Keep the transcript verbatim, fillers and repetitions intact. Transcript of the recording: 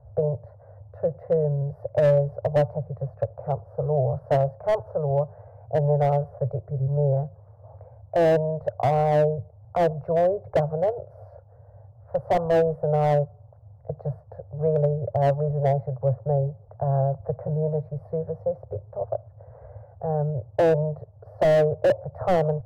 spent two terms as a Waitaki District Councillor. So I was councillor and then I was the Deputy Mayor. And I, I enjoyed governance. For some reason I, it just really uh, resonated with me, uh, the community service aspect of it. Um, and so at the time,